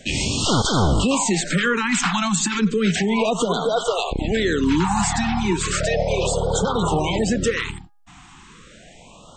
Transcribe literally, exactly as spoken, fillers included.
This is Paradise one oh seven point three F M. We're lost in music twenty-four hours a day.